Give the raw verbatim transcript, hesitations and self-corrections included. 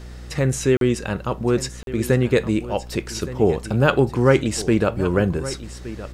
ten series and upwards, because then you get the optic support, and that will greatly speed up your renders.